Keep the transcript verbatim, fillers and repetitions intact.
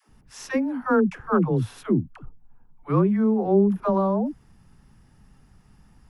Sing her turtle soup, will you, old fellow?